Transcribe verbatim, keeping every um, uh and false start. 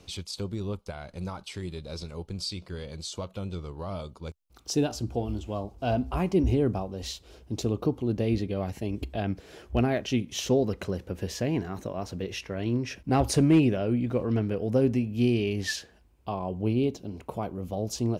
should still be looked at and not treated as an open secret and swept under the rug. Like, see, that's important as well. Um, I didn't hear about this until a couple of days ago, I think. Um, when I actually saw the clip of her saying it, I thought that's a bit strange. Now, to me, though, you've got to remember, although the years are weird and quite revolting,